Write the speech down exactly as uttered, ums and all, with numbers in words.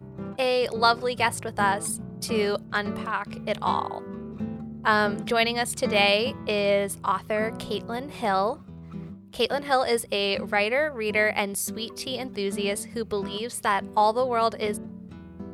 a lovely guest with us to unpack it all. Um, joining us today is author Caitlin Hill. Caitlin Hill is a writer, reader, and sweet tea enthusiast who believes that all the world is